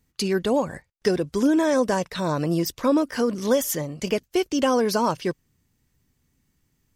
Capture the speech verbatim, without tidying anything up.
to your door. Go to Blue Nile dot com and use promo code LISTEN to get fifty dollars off your